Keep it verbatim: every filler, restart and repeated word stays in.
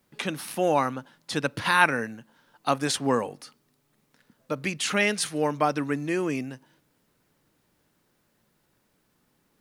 conform to the pattern of this world, but be transformed by the renewing